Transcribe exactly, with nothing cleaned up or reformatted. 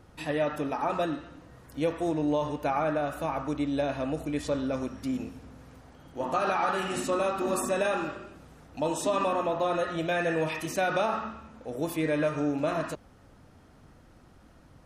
حياة العمل يقول الله تعالى فاعبد الله مخلصا له الدين وقال عليه الصلاة والسلام من صام رمضان إيمانا واحتسابا غفر له ما